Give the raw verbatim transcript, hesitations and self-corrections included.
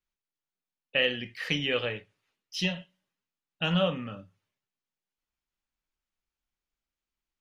Elle crierait: Tiens! un homme !